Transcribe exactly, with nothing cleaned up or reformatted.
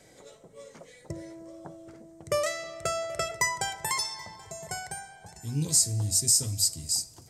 Une noce, c'est samskis.